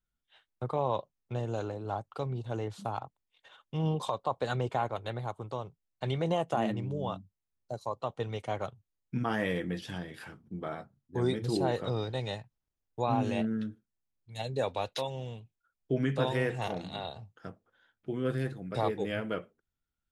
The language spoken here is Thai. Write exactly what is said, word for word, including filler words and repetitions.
แล้วก็ในหลายๆรัฐก็มีทะเลสาบอืมขอตอบเป็นอเมริกาก่อนได้ไหมครับคุณต้นอันนี้ไม่แน่ใจอือันนี้มั่วมแต่ขอตอบเป็นอเมริกาก่อนไม่ไม่ใช่ครับคุณบาสยังไม่อุ้ยไม่ใช่เออถูกครับได้ไงอืว่าแหละมงั้นเดี๋ยวบัสต้องภูมิประเทต้องหาศของครับภูมิประเทศของประเทศครับผมเนี้ยแบบ